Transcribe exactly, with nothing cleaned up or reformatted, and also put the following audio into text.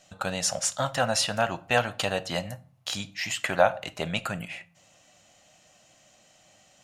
Une reconnaissance internationale aux perles canadiennes qui, jusque-là, étaient méconnues.